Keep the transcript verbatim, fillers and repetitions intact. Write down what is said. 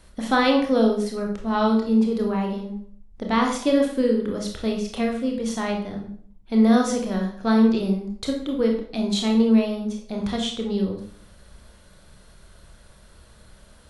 The fine clothes were plowed into the wagon. The basket of food was placed carefully beside them, and Nausicaa climbed in, took the whip and shining reins, and touched the mule.